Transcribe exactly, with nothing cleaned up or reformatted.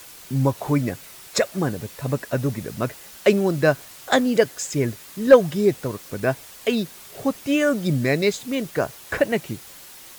ꯃꯈꯣꯏꯅ ꯆꯞ ꯃꯥꯟꯅꯕ ꯊꯕꯛ ꯑꯗꯨꯒꯤꯗꯃꯛ ꯑꯩꯉꯣꯟꯗ ꯑꯅꯤꯔꯛ ꯁꯦꯜ ꯂꯧꯒꯦ ꯇꯧꯔꯛꯄꯗ ꯑꯩ ꯍꯣꯇꯦꯜꯒꯤ ꯃꯦꯅꯦꯖꯃꯦꯟꯠꯀ ꯈꯠꯅꯈꯤ꯫